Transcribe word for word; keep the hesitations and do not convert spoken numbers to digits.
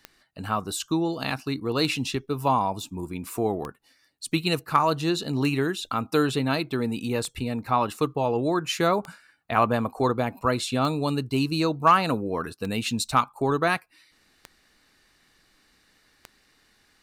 and how the school-athlete relationship evolves moving forward. Speaking of colleges and leaders, on Thursday night during the E S P N College Football Awards show, Alabama quarterback Bryce Young won the Davey O'Brien Award as the nation's top quarterback.